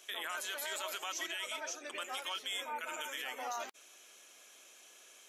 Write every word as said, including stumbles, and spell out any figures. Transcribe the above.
यहाँ से जब सीओ साहब से बात हो जाएगी तो बंद की कॉल भी खत्म कर दी जाएगी।